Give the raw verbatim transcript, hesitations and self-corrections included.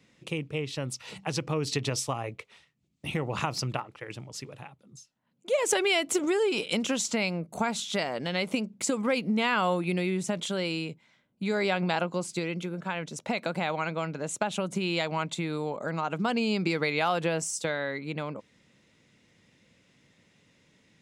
Medicaid patients, as opposed to just like, here, we'll have some doctors and we'll see what happens? Yes, I mean, it's a really interesting question. And I think so right now, you know, you essentially, you're a young medical student. You can kind of just pick, okay, I want to go into this specialty. I want to earn a lot of money and be a radiologist or, you know,